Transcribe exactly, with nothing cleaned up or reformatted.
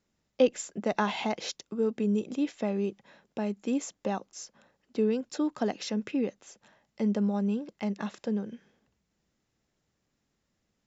eggs that are hatched will be neatly ferried by these belts during two collection periods in the morning and afternoon